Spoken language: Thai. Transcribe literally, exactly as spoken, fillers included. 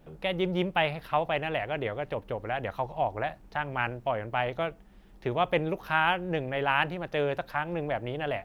แกยิ้มยิ้มไปให้เขาไปนั่นแหละก็เดี๋ยวก็จบจบแล้วเดี๋ยวเขาก็ออกแล้วช่างมันปล่อยมันไปก็ถือว่าเป็นลูกค้าหนึ่งในร้านที่มาเจอสักครั้งหนึ่งแบบนี้นั่นแหละ